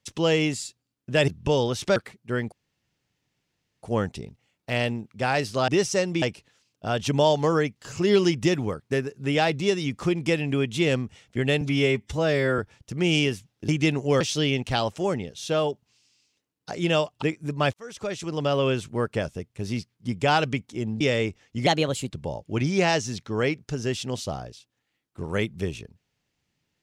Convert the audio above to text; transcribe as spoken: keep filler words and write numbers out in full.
displays that bull, especially during quarantine. And guys like this N B A, like uh, Jamal Murray, clearly did work. The, the idea that you couldn't get into a gym if you're an N B A player, to me, is he didn't work, especially in California. So, you know, the, the, my first question with LaMelo is work ethic, because he's you got to be in N B A. You got to be able to shoot the ball. What he has is great positional size, great vision.